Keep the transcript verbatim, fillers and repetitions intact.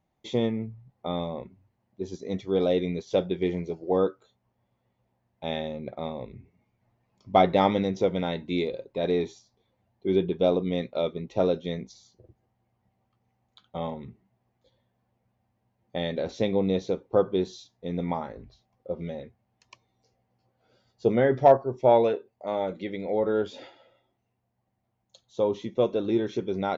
Um, this is interrelating the subdivisions of work and um, by dominance of an idea, that is through the development of intelligence um, and a singleness of purpose in the minds of men. So Mary Parker Follett uh, giving orders. So she felt that leadership is not